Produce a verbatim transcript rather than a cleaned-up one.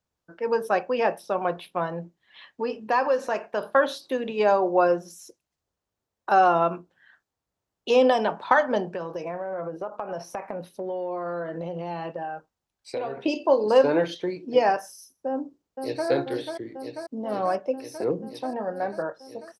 It was like, we had so much fun. We, that was like, the first studio was um, in an apartment building. I remember it was up on the second floor and it had, uh, you know, Center, people live. Center Street? Yes. Then- Yes, Center Street. Yes. No, I think, Yes, so. no? I'm trying to remember. Yes.